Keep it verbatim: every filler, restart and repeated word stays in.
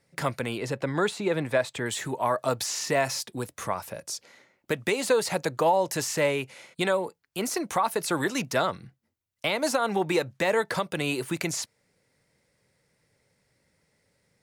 company is at the mercy of investors who are obsessed with profits. But Bezos had the gall to say, you know, instant profits are really dumb. Amazon will be a better company if we can